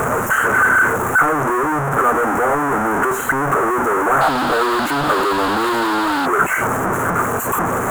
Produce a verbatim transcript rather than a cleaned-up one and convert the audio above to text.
How William got involved in the dispute over the Latin origin of the Romanian language.